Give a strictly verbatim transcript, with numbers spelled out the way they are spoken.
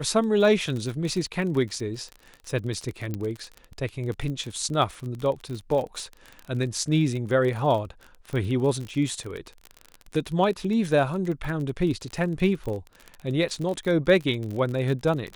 "There are some relations of Missus Kenwigs's," said Mister Kenwigs, taking a pinch of snuff from the doctor's box and then sneezing very hard, for he wasn't used to it, "that might leave their hundred pound apiece to ten people, and yet not go begging when they had done it.